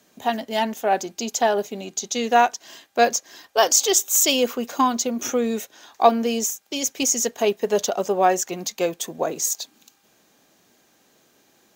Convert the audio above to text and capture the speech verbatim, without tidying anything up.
pen at the end for added detail if you need to do that. But let's just see if we can't improve on these, these pieces of paper that are otherwise going to go to waste.